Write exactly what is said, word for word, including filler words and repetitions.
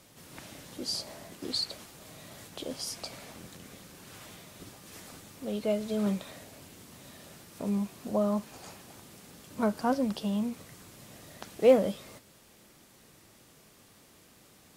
Just, just, just. What are you guys doing? Um, well, our cousin came. Really?